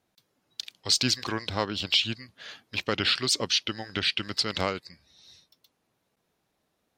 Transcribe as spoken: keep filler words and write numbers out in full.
Aus diesem Grund habe ich entschieden, mich bei der Schlussabstimmung der Stimme zu enthalten.